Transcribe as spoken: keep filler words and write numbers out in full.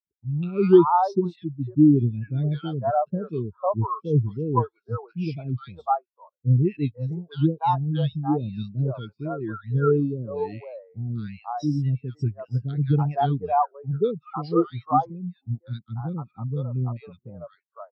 I requested to do it, and I got out there, and the cover was frozen. There was a sheet of ice on it. And it is not yet nine p m And like I said, there's no way I am figuring out that signal. I gotta get out later. I'm gonna try it this weekend. I'm gonna, I'm gonna move up and down.